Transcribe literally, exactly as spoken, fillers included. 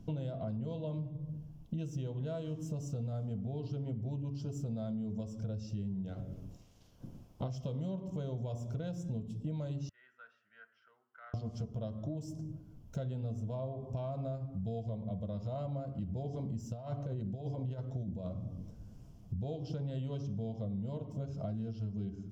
анёлам і з'являються синами Божими, будучи синами у воскресіння. А що мертвые воскреснуть, і Моїсей засвідчив, кажучи про куст, коли назвав Пана Богом Авраама, і Богом Ісаака, і Богом Якуба. Бог же не есть Богом мертвых, але живых.